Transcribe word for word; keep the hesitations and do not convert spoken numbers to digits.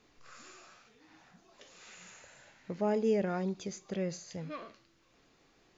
валера антистрессы